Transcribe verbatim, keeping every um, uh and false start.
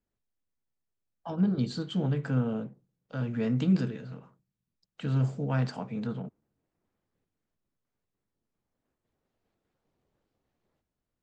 哦，那你是做那个呃园丁之类的是吧？就是户外草坪这种。